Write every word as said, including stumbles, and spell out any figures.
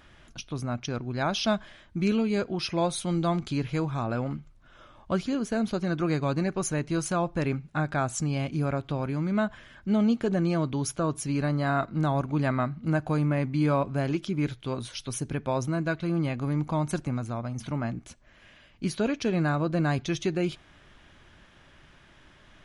što znači orguljaša, bilo je u Schlossundom Kirche u Halleu. Od hiljadu sedamsto druge. godine posvetio se operi, a kasnije i oratorijumima, no nikada nije odustao od sviranja na orguljama, na kojima je bio veliki virtuoz, što se prepoznaje dakle i u njegovim koncertima za ovaj instrument. Istoričari navode najčešće da ih